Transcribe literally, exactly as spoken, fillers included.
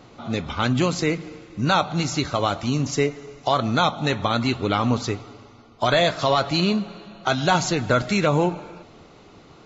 अपने भांजों से, न अपनी सी खवातीन से और न अपने बांदी गुलामों से। और ऐ खवातीन, अल्लाह से डरती रहो